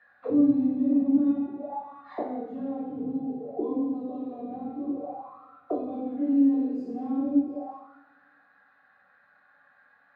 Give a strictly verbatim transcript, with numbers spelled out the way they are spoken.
كل منهما حاجاته ومتطلباته. فقد عني الإسلام